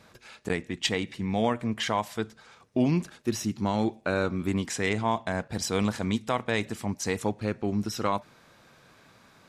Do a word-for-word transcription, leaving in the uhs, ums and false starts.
Der hat bei J P Morgan gearbeitet. Und ihr seid mal, ähm, wie ich gesehen habe, ein persönlicher Mitarbeiter vom C V P-Bundesrat.